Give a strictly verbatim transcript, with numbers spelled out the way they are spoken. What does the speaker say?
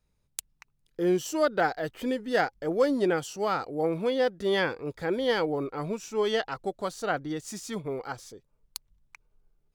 Nsuo da ɛtwene bi a ɛwɔ nnyinaso a wɔn ho yɛ den a nkanea a wɔn ahosuo yɛ akokɔ sradeɛ sisi ho ase.